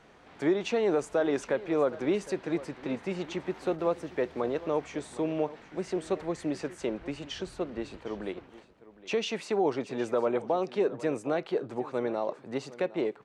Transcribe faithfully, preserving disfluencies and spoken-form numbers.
Тверичане достали из копилок двести тридцать три тысячи пятьсот двадцать пять монет на общую сумму восемьсот восемьдесят семь тысяч шестьсот десять рублей. Чаще всего жители сдавали в банке дензнаки двух номиналов – десять копеек,